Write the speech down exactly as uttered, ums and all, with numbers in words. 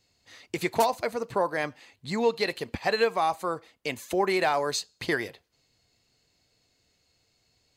If you qualify for the program, you will get a competitive offer in forty-eight hours, period.